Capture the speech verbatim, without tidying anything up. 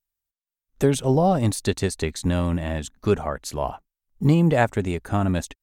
There's a law in statistics known as Goodhart's Law, named after the economist